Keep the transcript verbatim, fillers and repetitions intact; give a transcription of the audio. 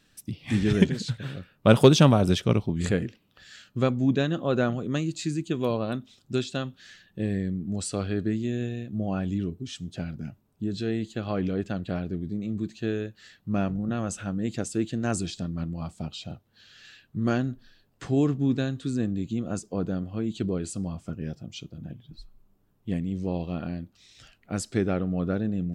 دیگه ولش کن. ولی خودش هم ورزشکار خوبیه خیلی. و بودن آدم‌ها، من یه چیزی که واقعا داشتم مصاحبه معلی رو گوش می‌کردم، یه جایی که هایلایت هم کرده بودین این بود که ممنونم از همه کسایی که نذاشتن من موفق شم. من پر بودن تو زندگیم از آدم‌هایی که باعث موفقیتم شدن علیرضا. یعنی واقعا از پدر و مادر نمونه